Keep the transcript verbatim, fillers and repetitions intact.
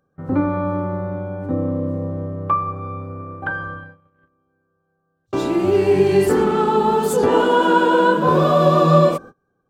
Jesus, Lamb of